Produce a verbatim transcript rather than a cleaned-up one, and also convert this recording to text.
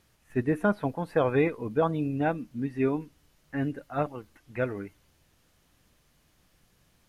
Ses dessins sont conservés au Birmingham Museum and Art Gallery.